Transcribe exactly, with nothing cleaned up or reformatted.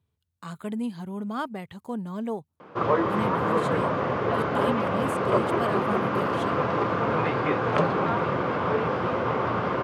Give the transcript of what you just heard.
આગળની હરોળમાં બેઠકો ન લો. મને ડર છે કે તે મને સ્ટેજ પર આવવાનું કહેશે.